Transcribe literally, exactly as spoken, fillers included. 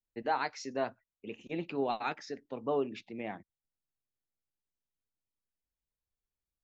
ده عكس ده. الكلينيكي هو عكس التربوي الاجتماعي.